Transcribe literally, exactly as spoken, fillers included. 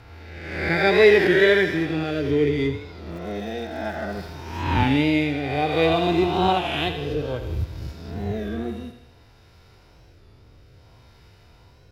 काका बैल कितीला भेटली तुम्हाला जोडी आणि ह्या बैलामध्ये तुम्हाला काय खायचं वाटतं?